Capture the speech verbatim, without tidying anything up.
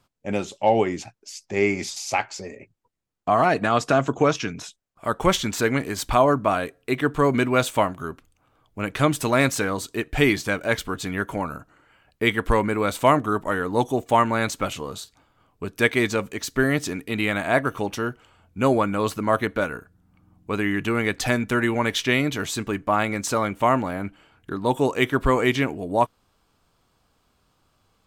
And as always, stay sexy. All right, now it's time for questions. Our question segment is powered by AcrePro Midwest Farm Group. When it comes to land sales, it pays to have experts in your corner. AcrePro Midwest Farm Group are your local farmland specialists. With decades of experience in Indiana agriculture, no one knows the market better. Whether you're doing a ten thirty-one exchange or simply buying and selling farmland, your local AcrePro agent will walk